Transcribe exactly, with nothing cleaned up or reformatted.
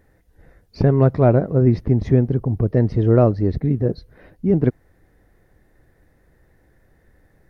Sembla clara la distinció entre competències orals i escrites i entre